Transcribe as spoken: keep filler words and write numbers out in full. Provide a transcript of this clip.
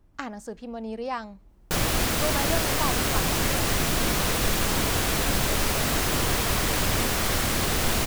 อ่านหนังสือพิมพ์วันนี้หรือยังรู้ไหมเรื่องนี้บอกมาก่อน